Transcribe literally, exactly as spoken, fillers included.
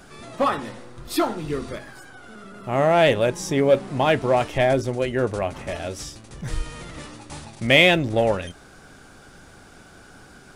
Finally, show me your best. Alright, let's see what my Brock has and what your Brock has. Man Lauren.